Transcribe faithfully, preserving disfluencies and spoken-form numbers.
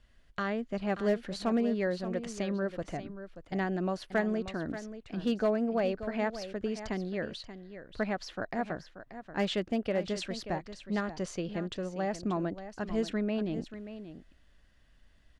I, that have lived for so many years under the same roof with him, and on the most friendly terms, and he going away perhaps for these ten years, perhaps forever, I should think it a disrespect not to see him to the last moment of his remaining.